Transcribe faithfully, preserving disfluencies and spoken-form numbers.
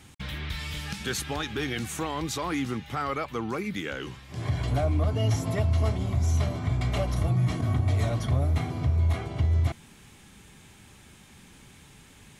Despite being in France, I even powered up the radio. La modeste est promise, quatre murs et un toit.